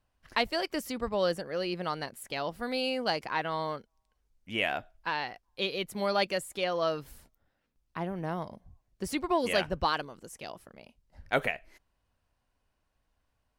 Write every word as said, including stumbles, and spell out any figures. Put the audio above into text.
I feel like the Super Bowl isn't really even on that scale for me. Like, I don't. Yeah. Uh, it, it's more like a scale of, I don't know. The Super Bowl is yeah. like the bottom of the scale for me. Okay.